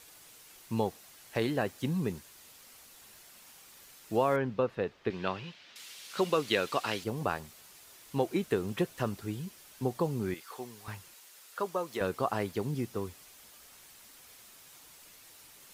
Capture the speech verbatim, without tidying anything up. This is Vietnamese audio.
Một, hãy là chính mình. Warren Buffett từng nói, không bao giờ có ai giống bạn. Một ý tưởng rất thâm thúy, một con người khôn ngoan. Không bao giờ có ai giống như tôi.